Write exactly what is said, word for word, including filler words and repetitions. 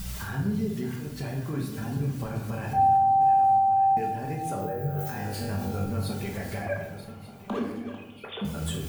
हामीले देख्न चाहेको स्थानीय परम्परा निर्धारित चलाइ आयोजना गर्न नसकेका कारण हजुर